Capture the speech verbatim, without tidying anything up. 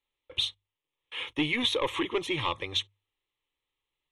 The use of frequency hopping